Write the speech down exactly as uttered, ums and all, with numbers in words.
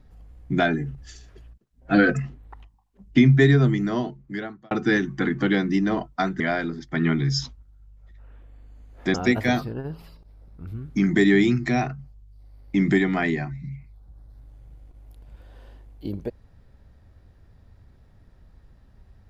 Dale. A ver, ¿qué imperio dominó gran parte del territorio andino antes de la llegada de los españoles? A ver las Azteca, opciones. Ujú. Imperio Inca, Imperio Maya. Impe-